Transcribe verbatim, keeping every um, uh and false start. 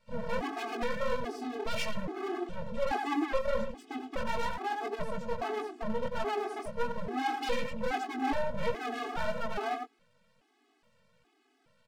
O tema da família esse geralmente a gente tem que trabalhar para fazer essas companhias de família, trabalhar essas coisas, não é que a gente gosta, não é que a gente vai trabalhar.